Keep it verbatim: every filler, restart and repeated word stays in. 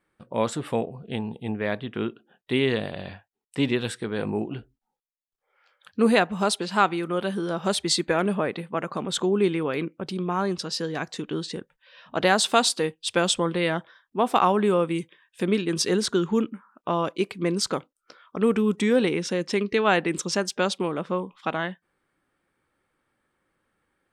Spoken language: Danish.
også får en, en værdig død. Det er, det er det, der skal være målet. Nu her på hospice har vi jo noget, der hedder hospice i børnehøjde, hvor der kommer skoleelever ind, og de er meget interesserede i aktiv dødshjælp. Og deres første spørgsmål, det er, hvorfor afliver vi familiens elskede hund og ikke mennesker? Og nu er du dyrlæge, så jeg tænkte, det var et interessant spørgsmål at få fra dig.